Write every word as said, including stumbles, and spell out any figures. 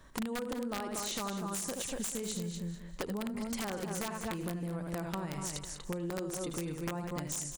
The northern lights shone with such precision that one could tell exactly when they were at their highest or lowest degree of brightness.